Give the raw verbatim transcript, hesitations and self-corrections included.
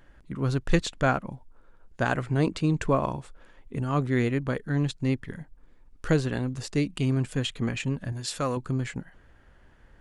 It was a pitched battle, that of nineteen twelve, inaugurated by Ernest Napier, president of the State Game and Fish Commission and his fellow commissioner.